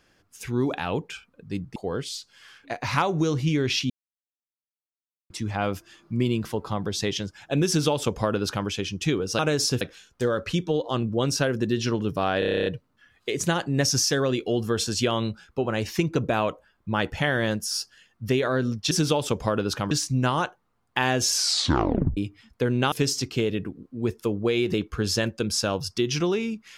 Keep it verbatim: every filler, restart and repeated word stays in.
throughout the course, how will he or she to have meaningful conversations? And this is also part of this conversation too. It's like, not as if there are people on one side of the digital divide. It's not necessarily old versus young, but when I think about my parents, they are just, this is also part of this conversation, just not as so they're not sophisticated with the way they present themselves digitally.